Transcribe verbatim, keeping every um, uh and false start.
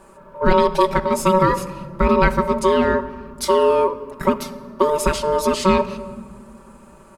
Many people are singles, but enough of a deal to quit being a session musician.